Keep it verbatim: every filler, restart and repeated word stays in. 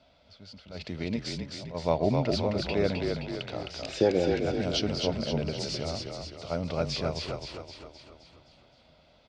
Das wissen vielleicht die wenigsten, aber warum, das wollen wir klären in diesem Podcast. Sehr gerne. Wir hatten ja ein schönes Wochenende letztes Jahr, dreiunddreißig Jahre vor.